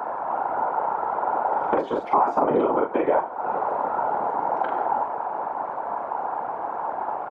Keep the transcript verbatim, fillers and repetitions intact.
Let's just try something a little bit bigger.